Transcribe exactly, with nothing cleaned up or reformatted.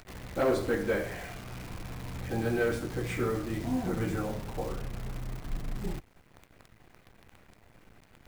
That was a big day. And then there's the picture of the original court.